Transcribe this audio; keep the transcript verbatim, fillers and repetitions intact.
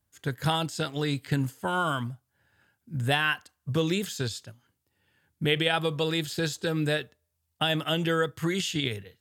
to constantly confirm that belief system. Maybe I have a belief system that I'm underappreciated.